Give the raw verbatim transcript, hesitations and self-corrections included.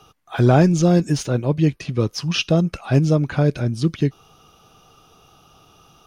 Alleinsein ist ein objektiver Zustand, Einsamkeit ein subjektiver